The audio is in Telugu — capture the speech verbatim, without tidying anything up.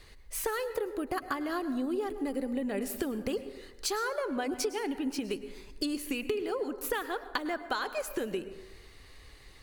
సాయంత్రం పూట అలా న్యూయార్క్ నగరంలో నడుస్తూ ఉంటే చాలా మంచిగా అనిపించింది. ఈ సిటీలో ఉత్సాహం అలా పాకేస్తుంది.